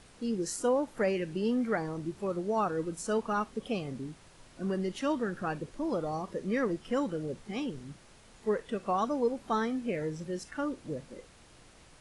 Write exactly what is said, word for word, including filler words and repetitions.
He was so afraid of being drowned before the water would soak off the candy, and when the children tried to pull it off, it nearly killed him with pain, for it took all the little fine hairs of his coat with it.